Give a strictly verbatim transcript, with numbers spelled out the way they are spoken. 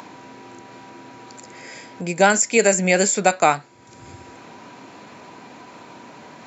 гигантские размеры судака